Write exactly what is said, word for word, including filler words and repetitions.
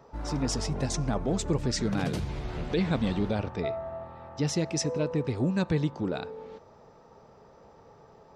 Si necesitas una voz profesional, déjame ayudarte. Ya sea que se trate de una película,